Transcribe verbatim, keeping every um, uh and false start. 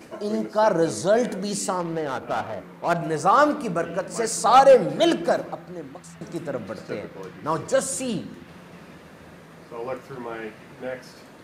इनका रिजल्ट भी सामने आता है और निज़ाम की बरकत से सारे मिलकर अपने मकसद की तरफ बढ़ते हैं. Now just see. So I look through my next